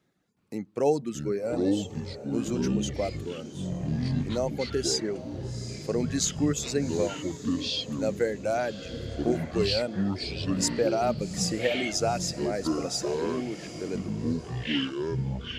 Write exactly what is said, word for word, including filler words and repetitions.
em prol dos goianos nos últimos quatro anos. E não aconteceu. Foram discursos em vão. Na verdade, o povo goiano esperava que se realizasse mais pela saúde, pela educação.